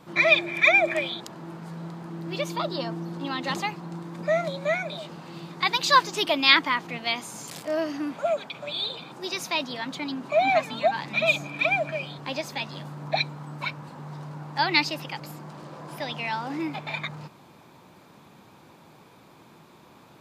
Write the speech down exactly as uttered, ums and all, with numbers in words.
I'm hungry. We just fed you. You want to dress her? Mommy, Mommy. I think she'll have to take a nap after this. Ugh. Food, please. We just fed you. I'm turning and pressing your buttons. I'm hungry. I just fed you. Oh, now she has hiccups. Silly girl.